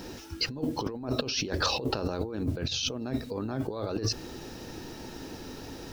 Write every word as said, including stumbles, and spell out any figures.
Hemokromatosiak jota dagoen pertsonak honakoa galdetzen du.